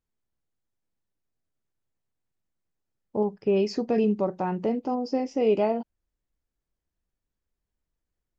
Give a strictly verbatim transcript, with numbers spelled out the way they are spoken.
Ok, súper importante entonces ir a...